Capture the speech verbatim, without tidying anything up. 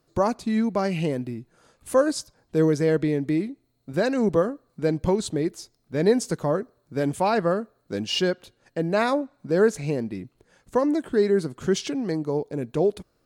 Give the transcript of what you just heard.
Brought to you by Handy. First, there was Airbnb, then Uber, then Postmates, then Instacart, then Fiverr, then Shipt, and now there is Handy. From the creators of Christian Mingle and Adult